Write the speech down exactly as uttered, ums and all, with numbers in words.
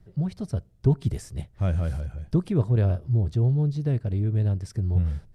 もう一つは土器ですね。はいはいはいはい、土器はこれはもう縄文時代から有名なんですけども、うん、